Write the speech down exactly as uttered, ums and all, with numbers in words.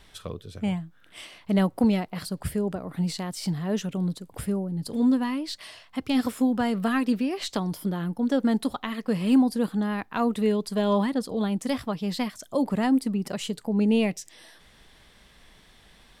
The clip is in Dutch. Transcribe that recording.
geschoten, zeg maar. Ja. En nou kom je echt ook veel bij organisaties in huis, waaronder natuurlijk ook veel in het onderwijs. Heb jij een gevoel bij waar die weerstand vandaan komt? Dat men toch eigenlijk weer helemaal terug naar oud wil, terwijl hè, dat online terecht, wat jij zegt, ook ruimte biedt als je het combineert.